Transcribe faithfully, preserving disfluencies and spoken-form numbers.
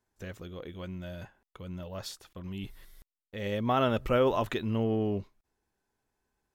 definitely got to go in the go in the list for me. Uh, Man on the Prowl, I've got no